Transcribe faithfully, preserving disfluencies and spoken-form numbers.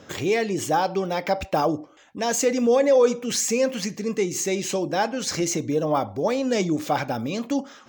realizado na capital. Na cerimônia, oitocentos e trinta e seis soldados receberam a boina e o fardamento,